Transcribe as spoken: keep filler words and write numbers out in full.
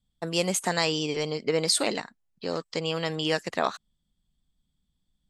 también están ahí de, Vene- de Venezuela. Yo tenía una amiga que trabajaba.